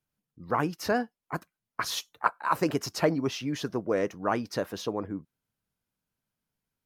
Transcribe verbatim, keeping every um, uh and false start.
writer. I, I, I think it's a tenuous use of the word writer for someone who